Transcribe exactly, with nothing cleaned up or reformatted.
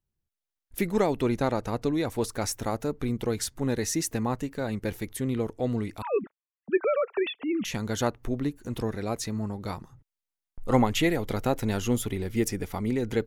Figura autoritară a tatălui a fost castrată printr-o expunere sistematică a imperfecțiunilor omului declarat creștin și angajat public într-o relație monogamă. Romancierii au tratat neajunsurile vieții de familie drept